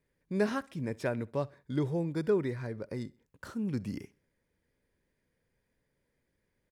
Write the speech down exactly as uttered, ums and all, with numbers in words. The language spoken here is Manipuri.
ꯅꯍꯥꯛꯀꯤ ꯅꯆꯥꯅꯨꯄꯥ ꯂꯨꯍꯣꯡꯒꯗꯧꯔꯦ ꯍꯥꯏꯕ ꯑꯩ ꯈꯪꯂꯨꯗꯤꯌꯦ꯫